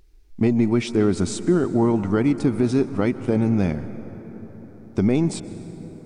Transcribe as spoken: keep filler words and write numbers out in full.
Made me wish there was a spirit world ready to visit right then and there. The main